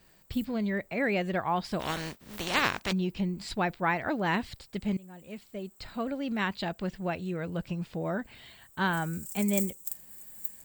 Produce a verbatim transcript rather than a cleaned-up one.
people in your area that are also on the app, and you can swipe right or left depending on if they totally match up with what you are looking for. Um, and then